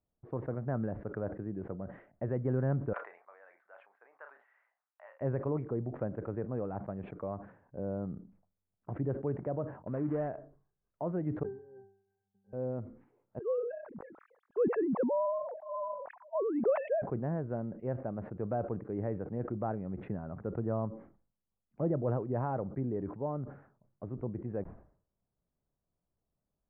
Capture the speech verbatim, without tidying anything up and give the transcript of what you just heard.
Oroszországnak nem lesz a következő időszakban. Ez egyelőre nem történik meg a jelenlegi tudásunk szerint. Tehát, hogy ezek a logikai bukfencek azért nagyon látványosak a, a Fidesz politikában, amely ugye az együtt, hogy hogy nehezen értelmezhető a belpolitikai helyzet nélkül bármi, amit csinálnak. Tehát, hogy a nagyjából ugye három pillérük van, az utóbbi tizek